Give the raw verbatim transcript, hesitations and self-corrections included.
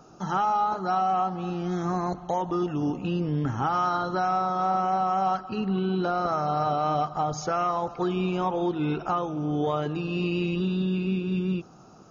هذا من قبل إن هذا إلا أساطير الأولين